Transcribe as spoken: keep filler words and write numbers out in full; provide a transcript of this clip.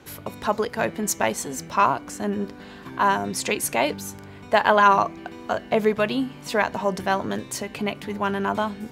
of public open spaces, parks and um, streetscapes that allow everybody throughout the whole development to connect with one another.